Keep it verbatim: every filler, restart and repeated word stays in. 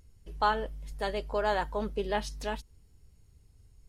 La nave principal está decorada con pilastras